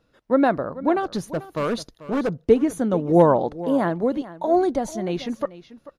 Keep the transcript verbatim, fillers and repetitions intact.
Remember, we're not just the first, we're the biggest in the world, and we're the only destination for